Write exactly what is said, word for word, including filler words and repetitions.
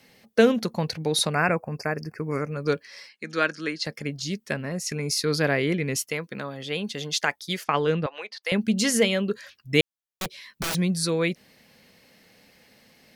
tanto contra o Bolsonaro, ao contrário do que o governador Eduardo Leite acredita, né? Silencioso era ele nesse tempo e não a gente. A gente está aqui falando há muito tempo e dizendo, desde dois mil e dezoito,